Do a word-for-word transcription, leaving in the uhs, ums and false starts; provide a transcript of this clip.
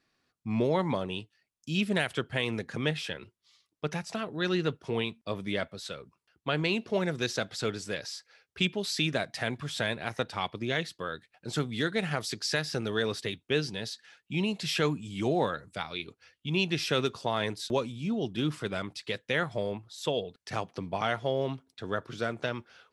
more money even after paying the commission. But that's not really the point of the episode. My main point of this episode is this. People see that ten percent at the top of the iceberg. And so if you're going to have success in the real estate business, you need to show your value. You need to show the clients what you will do for them to get their home sold, to help them buy a home, to represent them,